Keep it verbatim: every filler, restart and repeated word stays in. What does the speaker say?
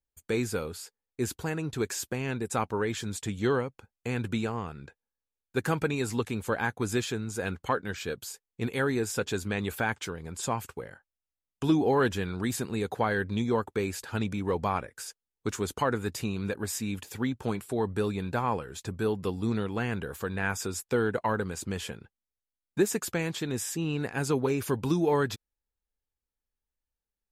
Bezos, is planning to expand its operations to Europe and beyond. The company is looking for acquisitions and partnerships in areas such as manufacturing and software. Blue Origin recently acquired New York-based Honeybee Robotics, which was part of the team that received three point four billion dollars to build the lunar lander for NASA's third Artemis mission. This expansion is seen as a way for Blue Origin